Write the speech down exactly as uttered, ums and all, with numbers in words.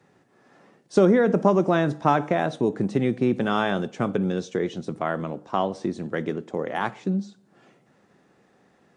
So here at the Public Lands Podcast, we'll continue to keep an eye on the Trump administration's environmental policies and regulatory actions.